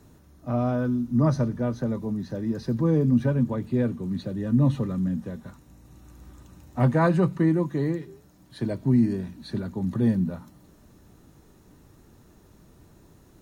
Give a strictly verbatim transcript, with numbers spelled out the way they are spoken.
al no acercarse a la comisaría. Se puede denunciar en cualquier comisaría, no solamente acá. Acá yo espero que se la cuide, se la comprenda.